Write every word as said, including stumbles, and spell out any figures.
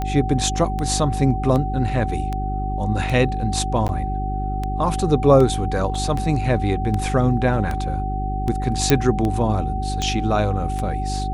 She had been struck with something blunt and heavy on the head and spine. After the blows were dealt, something heavy had been thrown down at her with considerable violence as she lay on her face.